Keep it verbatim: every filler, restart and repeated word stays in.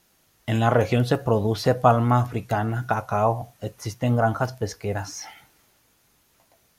En la región se produce palma africana, cacao, existen granjas pesqueras.